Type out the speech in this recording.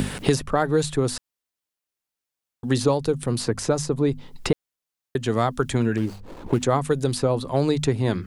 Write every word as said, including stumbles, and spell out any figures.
His progress to a resulted from successively taking advantage of opportunities which offered themselves only to him.